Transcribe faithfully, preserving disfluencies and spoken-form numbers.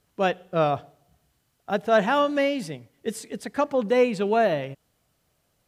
But uh, I thought, how amazing. It's, it's a couple days away.